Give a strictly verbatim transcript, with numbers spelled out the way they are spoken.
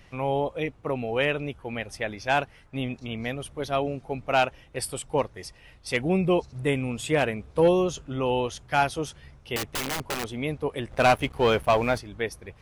no eh, promover ni comercializar ni, ni menos pues aún comprar estos cortes. Segundo, denunciar en todos los casos que tengan conocimiento el tráfico de fauna silvestre.